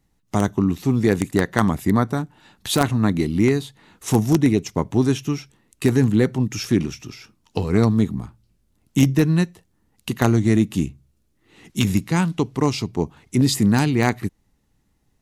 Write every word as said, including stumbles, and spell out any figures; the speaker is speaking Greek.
Παρακολουθούν διαδικτυακά μαθήματα, ψάχνουν αγγελίες, φοβούνται για τους παππούδες τους και δεν βλέπουν τους φίλους τους. Ωραίο μείγμα. Ίντερνετ και καλογερική. Ειδικά αν το πρόσωπο είναι στην άλλη άκρη